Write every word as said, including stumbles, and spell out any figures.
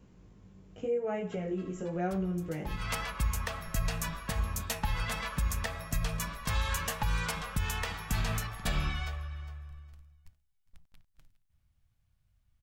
K Y Jelly is a well-known brand.